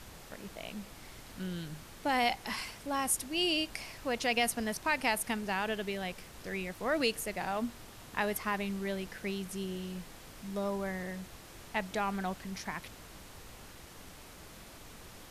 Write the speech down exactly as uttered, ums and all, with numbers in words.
or anything. Mm. But last week, which I guess when this podcast comes out, it'll be like three or four weeks ago, I was having really crazy lower abdominal contractions.